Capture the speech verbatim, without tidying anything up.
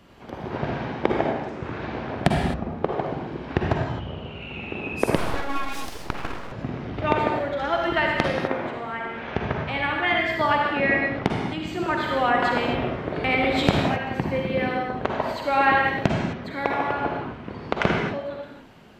Subscribe, turn on